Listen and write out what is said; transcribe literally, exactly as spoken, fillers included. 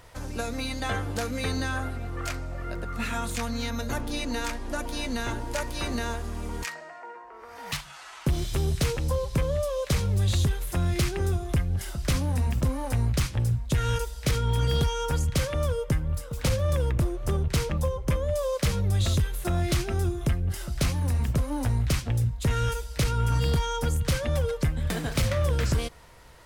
Love me now, love me now. Let the house on you, I'm lucky not, lucky not, lucky not.